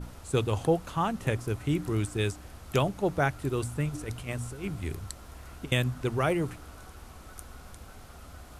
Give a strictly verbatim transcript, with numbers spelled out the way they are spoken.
So the whole context of Hebrews is don't go back to those things that can't save you. And the writer of